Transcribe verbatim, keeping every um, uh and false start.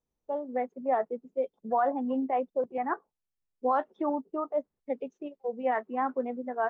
कल वैसे भी आती है, जैसे वॉल हैंगिंग टाइप्स होती है ना, बहुत क्यूट क्यूट एस्थेटिक सी वो भी आती है, आप उन्हें भी लगा